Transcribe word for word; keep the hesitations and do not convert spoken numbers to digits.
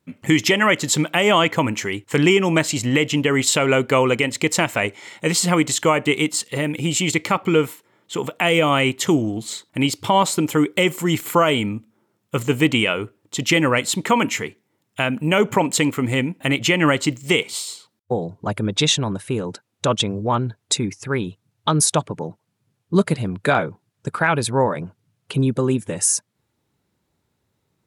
who's generated some A I commentary for Lionel Messi's legendary solo goal against Getafe. And this is how he described it. It's um, he's used a couple of sort of A I tools, and he's passed them through every frame of the video to generate some commentary. Um, no prompting from him, and it generated this. All like a magician on the field, dodging one, two, three, unstoppable. Look at him go. The crowd is roaring. Can you believe this?